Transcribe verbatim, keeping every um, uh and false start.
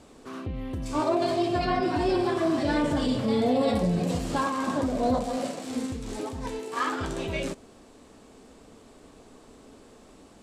Oo, may kapatid ko yung nakandyan sa likod. Sa loob.